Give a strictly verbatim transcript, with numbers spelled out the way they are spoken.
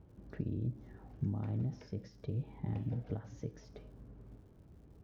three minus sixty and plus sixty.